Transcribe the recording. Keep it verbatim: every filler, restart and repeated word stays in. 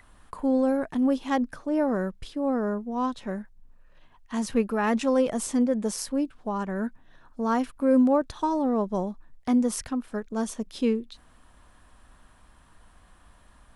cooler, and we had clearer, purer water. As we gradually ascended the sweet water, life grew more tolerable and discomfort less acute.